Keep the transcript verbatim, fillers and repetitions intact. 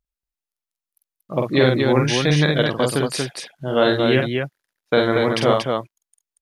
Auf ihren Wunsch hin erdrosselt Revalier seine Mutter.